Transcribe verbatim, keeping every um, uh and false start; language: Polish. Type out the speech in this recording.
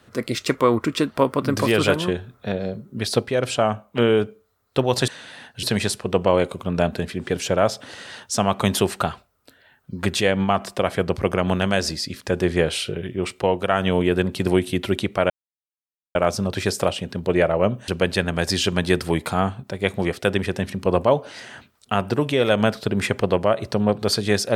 jakieś ciepłe uczucie po, po tym Dwie powtórzeniu? Dwie rzeczy. Wiesz co, pierwsza, to było coś, co mi się spodobało, jak oglądałem ten film pierwszy raz. Sama końcówka, gdzie Matt trafia do programu Nemesis i wtedy wiesz, już po graniu jedynki, dwójki i trójki parę razy, no to się strasznie tym podjarałem, że będzie Nemesis, że będzie dwójka. Tak jak mówię, wtedy mi się ten film podobał. A drugi element, który mi się podoba i to w zasadzie jest